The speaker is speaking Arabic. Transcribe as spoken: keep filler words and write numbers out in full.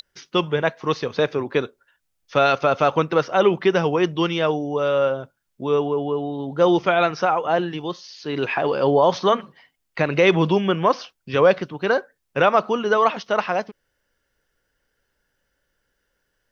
ستوب هناك في روسيا وسافر وكده. ف... ف... فكنت بساله كده هو ايه الدنيا و... و... و... وجو فعلا ساعه. قال لي بص الح... هو اصلا كان جايب هدوم من مصر، جواكت وكده، رمى كل ده وراح اشترى حاجات